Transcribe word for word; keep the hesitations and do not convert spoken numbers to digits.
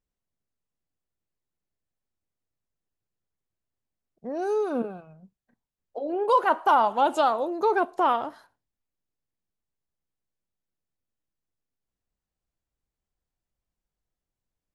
음, 온 거 같아. 맞아, 온 거 같아.